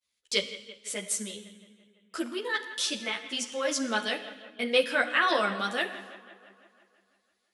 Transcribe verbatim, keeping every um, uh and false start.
said Smee. Could we not kidnap these boys' mother and make her our mother?